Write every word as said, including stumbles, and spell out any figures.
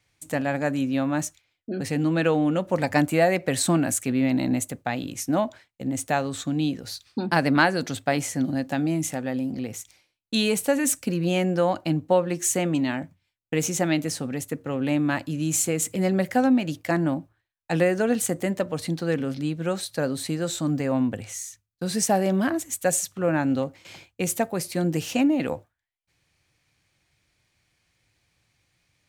lista larga de idiomas, pues el número uno por la cantidad de personas que viven en este país, ¿no? En Estados Unidos, uh-huh. además de otros países en donde también se habla el inglés. Y estás escribiendo en Public Seminar precisamente sobre este problema y dices, en el mercado americano, alrededor del setenta por ciento de los libros traducidos son de hombres. Entonces, además, estás explorando esta cuestión de género.